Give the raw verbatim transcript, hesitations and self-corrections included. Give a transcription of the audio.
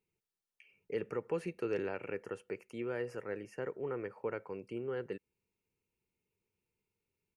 El propósito de la retrospectiva es realizar una mejora continua del